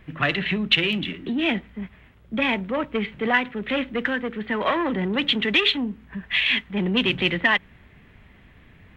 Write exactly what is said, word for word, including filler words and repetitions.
Quite a few changes. Yes. Uh, Dad bought this delightful place because it was so old and rich in tradition. Then immediately decided...